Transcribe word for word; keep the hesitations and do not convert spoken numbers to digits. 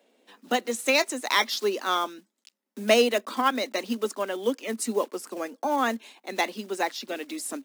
But DeSantis actually um, made a comment that he was going to look into what was going on and that he was actually going to do something